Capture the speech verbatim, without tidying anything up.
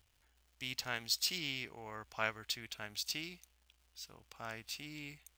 b times t, or pi over two times t. So pi t